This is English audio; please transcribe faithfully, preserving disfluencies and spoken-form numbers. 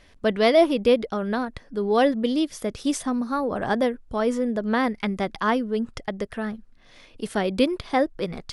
But whether he did or not, the world believes that he somehow or other poisoned the man and that I winked at the crime. If I didn't help in it,